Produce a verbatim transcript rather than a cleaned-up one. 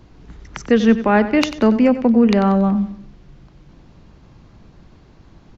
скажи папе чтоб я погуляла